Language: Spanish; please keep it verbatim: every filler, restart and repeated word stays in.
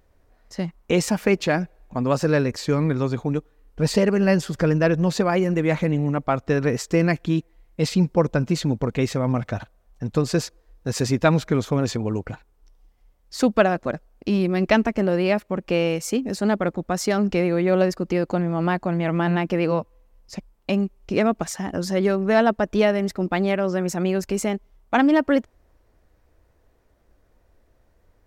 Sí. Esa fecha, cuando va a ser la elección, el dos de junio, resérvenla en sus calendarios, no se vayan de viaje a ninguna parte, estén aquí, es importantísimo porque ahí se va a marcar. Entonces, necesitamos que los jóvenes se involucren. Súper de acuerdo. Y me encanta que lo digas porque sí, es una preocupación que digo, yo lo he discutido con mi mamá, con mi hermana, que digo, o sea, ¿en qué va a pasar? O sea, yo veo la apatía de mis compañeros, de mis amigos que dicen, para mí la política